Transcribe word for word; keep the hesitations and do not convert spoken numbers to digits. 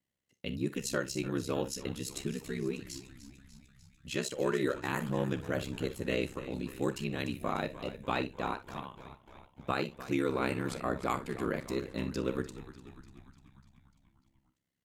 and you could start seeing results in just two to three weeks. Just order your at-home impression kit today for only fourteen ninety-five at Byte dot com. Byte clear liners are doctor-directed and delivered to